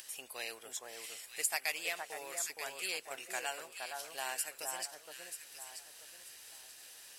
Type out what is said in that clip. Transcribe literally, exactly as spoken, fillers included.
cinco euros. Destacarían por su cuantía y por el calado las actuaciones